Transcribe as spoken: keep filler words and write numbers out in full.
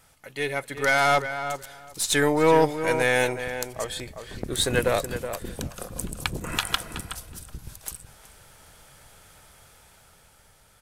I did have to grab the steering wheel and then obviously loosen it up.